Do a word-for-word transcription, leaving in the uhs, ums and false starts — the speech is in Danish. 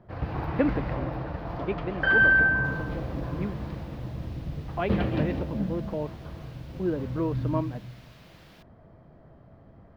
Kæmpe kamp. De kan ikke vinde under liv. Og ikke engang med det så på et rødt kort ud af det blå, som om at